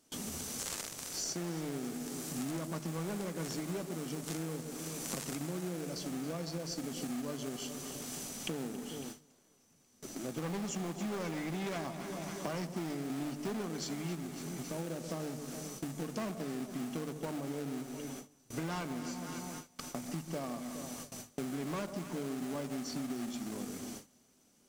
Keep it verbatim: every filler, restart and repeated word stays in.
Sí, la patrimonial de la Cancillería, pero yo creo patrimonio de las uruguayas y los uruguayos todos. Naturalmente es un motivo de alegría para este ministerio recibir esta obra tan importante del pintor Juan Manuel Blanes, artista emblemático de Uruguay del siglo diecinueve.